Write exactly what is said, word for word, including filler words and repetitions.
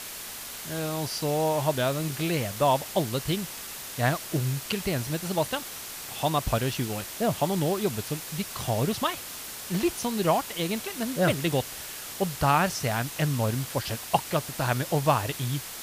Og så hadde jeg den glede av alle ting. Jeg er onkel til en som heter Sebastian. Han er par og tjue år. Ja. Han har nå jobbet som vikar hos meg. Litt sånn rart egentlig, men ja. Veldig godt. Og der ser jeg en enorm forskjell. Akkurat dette her med å være i